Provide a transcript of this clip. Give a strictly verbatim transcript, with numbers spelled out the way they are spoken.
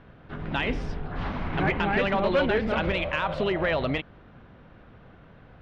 Nice. I'm, nice, I'm killing nice. all the little dudes. I'm getting absolutely railed. I'm getting